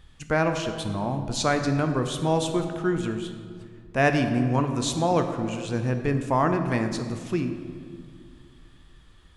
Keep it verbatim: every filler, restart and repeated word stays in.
battleships and all, besides a number of small swift cruisers. That evening, one of the smaller cruisers that had been far in advance of the fleet